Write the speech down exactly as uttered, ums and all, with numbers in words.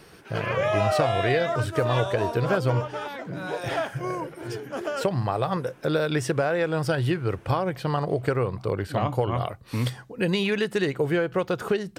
eh, dinosaurier och så ska man åka dit ungefär som eh, Sommarland eller Liseberg eller en sån här djurpark som man åker runt och liksom ja, kollar. Ja. Mm. Och den är ju lite lik och vi har ju pratat skit